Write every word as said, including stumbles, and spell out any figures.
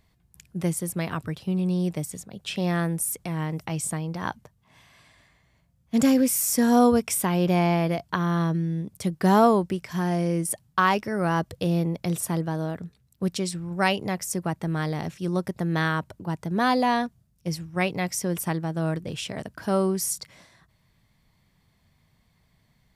this is my opportunity. This is my chance. And I signed up. And I was so excited um, to go because I grew up in El Salvador, which is right next to Guatemala. If you look at the map, Guatemala is right next to El Salvador. They share the coast.